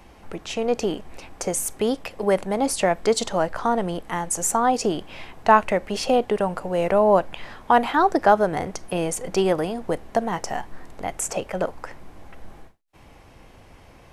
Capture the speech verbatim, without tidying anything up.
opportunity to speak with Minister of Digital Economy and Society, Doctor Pishet Dudongkawerod, on how the government is dealing with the matter. Let's take a look.